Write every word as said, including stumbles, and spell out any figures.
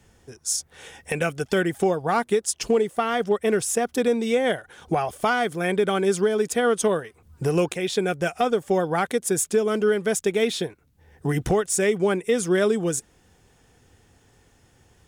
And of the thirty-four rockets, twenty-five were intercepted in the air, while five landed on Israeli territory. The location of the other four rockets is still under investigation. Reports say one Israeli was